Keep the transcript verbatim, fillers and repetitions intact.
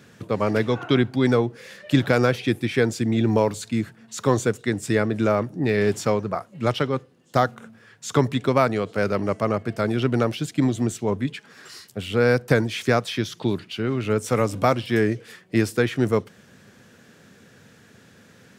który płynął kilkanaście tysięcy mil morskich z konsekwencjami dla C O dwa. Dlaczego tak skomplikowanie odpowiadam na pana pytanie, żeby nam wszystkim uzmysłowić, że ten świat się skurczył, że coraz bardziej jesteśmy w